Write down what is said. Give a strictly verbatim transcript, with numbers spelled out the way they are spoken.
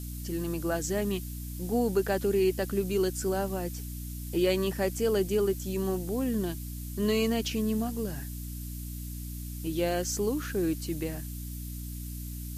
пронзительными глазами, губы, которые так любила целовать. Я не хотела делать ему больно, но иначе не могла. «Я слушаю тебя».